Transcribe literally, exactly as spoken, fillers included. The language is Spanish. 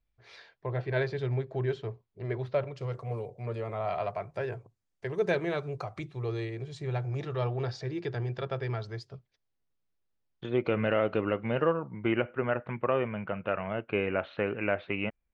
Porque al final es eso, es muy curioso. Y me gusta mucho ver cómo lo, cómo lo llevan a la, a la pantalla. Te creo que también algún capítulo de, no sé si Black Mirror o alguna serie que también trata temas de esto. Sí, sí, que mira, que Black Mirror vi las primeras temporadas y me encantaron, ¿eh? Que la, se- la siguiente